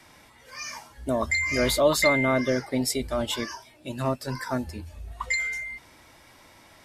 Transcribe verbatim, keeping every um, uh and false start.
Note: there is also another Quincy Township in Houghton County.